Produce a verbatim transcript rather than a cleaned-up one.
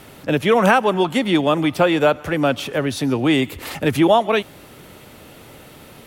And if you don't have one, we'll give you one. We tell you that pretty much every single week. And if you want one,